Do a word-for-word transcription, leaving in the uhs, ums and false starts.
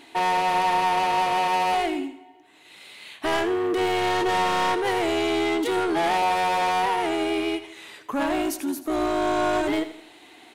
and in a manger lay, Christ was born in